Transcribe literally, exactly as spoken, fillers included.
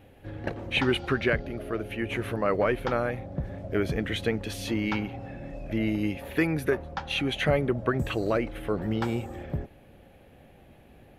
She was projecting for the future for my wife and I. It was interesting to see the things that she was trying to bring to light for me